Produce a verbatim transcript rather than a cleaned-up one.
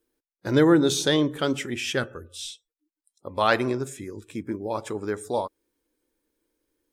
And there were in the same country shepherds, abiding in the field, keeping watch over their flock.